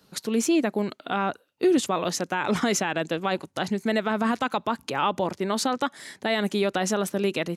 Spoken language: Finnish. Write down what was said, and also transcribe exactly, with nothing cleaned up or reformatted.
tuli siitä, kun äh, Yhdysvalloissa tämä lainsäädäntö vaikuttaisi nyt menee vähän, vähän takapakkia abortin osalta, tai ainakin jotain sellaista liikehdintää